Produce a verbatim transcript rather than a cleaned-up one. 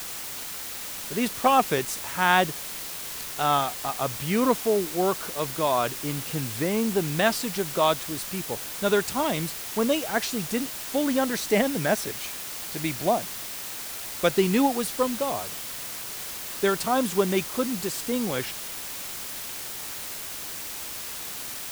But these prophets had uh, a beautiful work of God in conveying the message of God to his people. Now, there are times when they actually didn't fully understand the message, to be blunt, but they knew it was from God. There are times when they couldn't distinguish